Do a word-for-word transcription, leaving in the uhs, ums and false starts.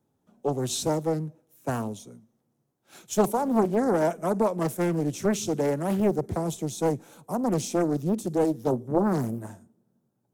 Over seven thousand. So if I'm where you're at, and I brought my family to church today, and I hear the pastor say, I'm going to share with you today the one